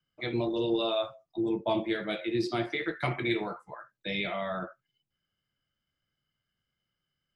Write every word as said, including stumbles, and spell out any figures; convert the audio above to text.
give them a little, uh, a little bump here, but it is my favorite company to work for. They are